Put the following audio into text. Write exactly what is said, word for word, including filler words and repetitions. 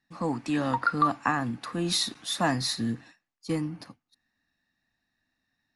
后第二颗按推算时间头。